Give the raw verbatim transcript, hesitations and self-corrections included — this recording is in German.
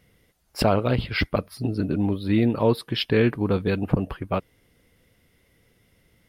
Zahlreiche Spatzen sind in Museen ausgestellt oder werden von Privatpersonen